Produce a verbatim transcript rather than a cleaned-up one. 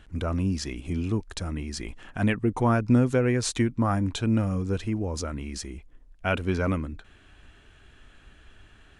and uneasy. He looked uneasy, and it required no very astute mind to know that he was uneasy, out of his element.